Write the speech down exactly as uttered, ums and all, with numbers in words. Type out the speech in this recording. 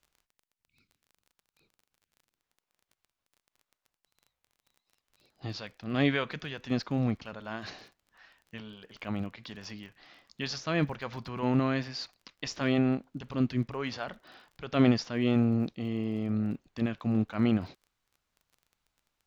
Exacto. No, y veo que tú ya tienes como muy clara la, el, el camino que quieres seguir. Y eso está bien porque a futuro uno a veces está bien de pronto improvisar, pero también está bien em, tener como un camino.